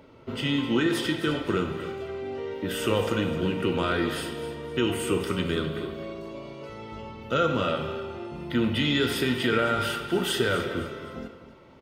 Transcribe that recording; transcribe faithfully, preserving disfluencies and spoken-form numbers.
Contigo este teu pranto, e sofre muito mais teu sofrimento. Ama, que um dia sentirás por certo